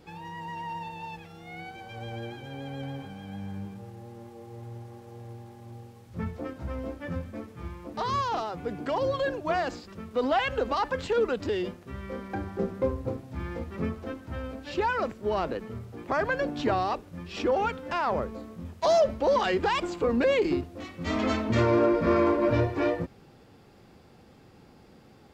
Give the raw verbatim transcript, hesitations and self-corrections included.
Ah, the Golden West, the land of opportunity. Sheriff wanted. Permanent job, short hours. Oh boy, that's for me.